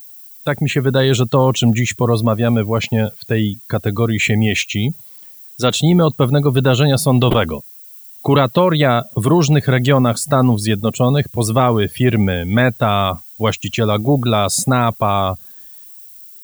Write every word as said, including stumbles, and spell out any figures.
Tak mi się wydaje, że to, o czym dziś porozmawiamy, właśnie w tej kategorii się mieści. Zacznijmy od pewnego wydarzenia sądowego. Kuratoria w różnych regionach Stanów Zjednoczonych pozwały firmy Meta, właściciela Google'a, Snapa,